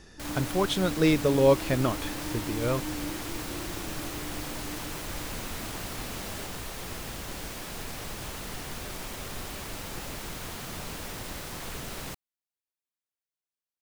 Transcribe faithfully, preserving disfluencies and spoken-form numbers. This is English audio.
Unfortunately, the law cannot, said the Earl.